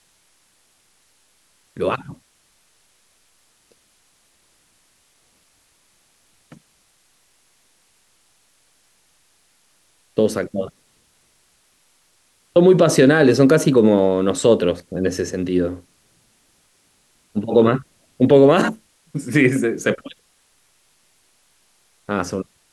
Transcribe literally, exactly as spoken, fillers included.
Lo hago. Todos actores. Son muy pasionales, son casi como nosotros en ese sentido. Un poco más. ¿Un poco más? Sí, se, se puede. Ah, son.